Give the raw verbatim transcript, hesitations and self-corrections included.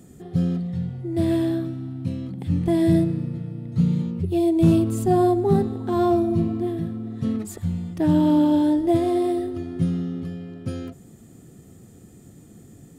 Now and then you need someone older, so darling,